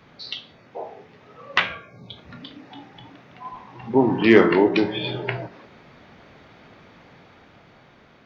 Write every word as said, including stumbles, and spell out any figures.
Bom dia, Lucas.